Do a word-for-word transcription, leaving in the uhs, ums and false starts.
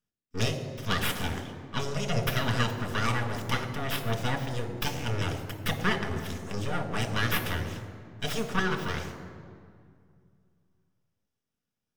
Make Plaster, a leading telehealth provider with doctors wherever you get enough to partner with you in your weight loss journey, if you qualify.